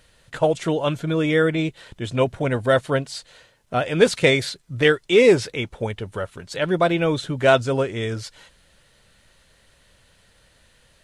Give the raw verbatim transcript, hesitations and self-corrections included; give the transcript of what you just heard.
cultural unfamiliarity. There's no point of reference. Uh, in this case, there is a point of reference. Everybody knows who Godzilla is.